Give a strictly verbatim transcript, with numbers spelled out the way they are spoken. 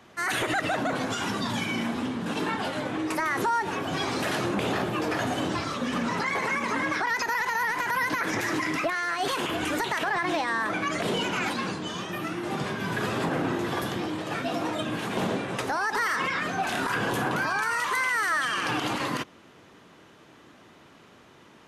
자, 손. 돌아갔다, 돌아갔다, 돌아갔다, 돌아갔다. 야, 이게 무섭다. 돌아가는 거야. 좋다. 좋다.